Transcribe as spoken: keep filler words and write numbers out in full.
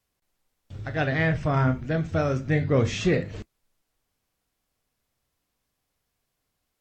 I got an ant farm. Them fellas didn't grow shit.